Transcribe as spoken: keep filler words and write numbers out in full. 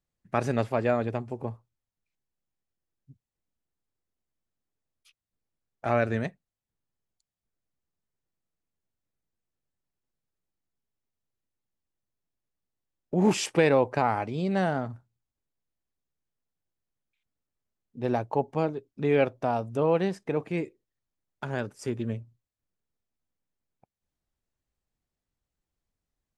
Parce, no has fallado, yo tampoco. A ver, dime. Ush, pero Karina, de la Copa Li- Libertadores, creo que. A ver, sí, dime.